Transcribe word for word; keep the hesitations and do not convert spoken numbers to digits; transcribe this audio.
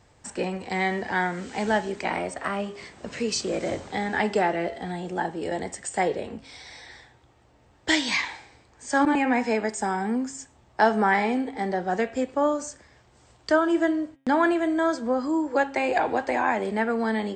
And um, I love you guys. I appreciate it, and I get it, and I love you, and it's exciting. But yeah, so many of my favorite songs of mine and of other people's don't even, no one even knows who, what they are, what they are. They never won any